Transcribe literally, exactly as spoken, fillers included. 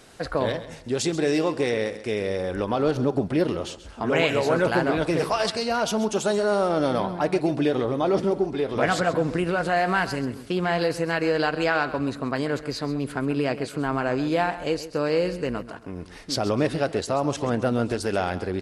¿Eh? Yo siempre digo que, que lo malo es no cumplirlos. Hombre, lo, lo bueno es claro. cumplirlos. Que dice, es que ya son muchos años. No, no, no, no, hay que cumplirlos. Lo malo es no cumplirlos. Bueno, pero cumplirlos además encima del escenario de La Riaga con mis compañeros que son mi familia, que es una maravilla, esto es de nota. Salomé, fíjate, estábamos comentando antes de la entrevista.